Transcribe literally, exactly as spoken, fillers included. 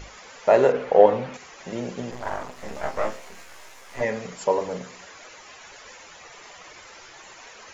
Pilot owned Linn Ingham and Abraham Solomon.